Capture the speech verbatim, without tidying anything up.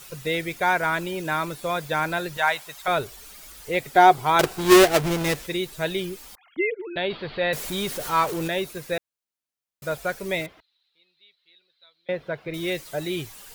देविका रानी नामसँ जानल जाइत छल, एकटा भारतीय अभिनेत्री छलीह। उन्नैस सए तीस आ उन्नैस सए दशकमे हिन्दी फिल्मसभमे सक्रिय छलीह।